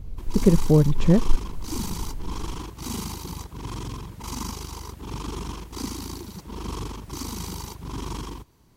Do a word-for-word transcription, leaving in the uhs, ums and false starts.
We could afford a trip.